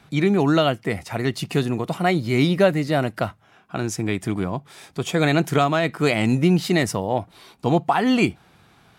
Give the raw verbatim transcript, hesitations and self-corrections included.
이름이 올라갈 때 자리를 지켜주는 것도 하나의 예의가 되지 않을까 하는 생각이 들고요. 또 최근에는 드라마의 그 엔딩 씬에서 너무 빨리